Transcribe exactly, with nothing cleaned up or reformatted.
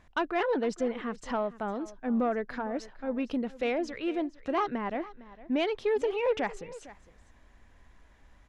Our grandmothers didn't have telephones, or motor cars, or weekend affairs, or even, for that matter, manicures and hairdressers.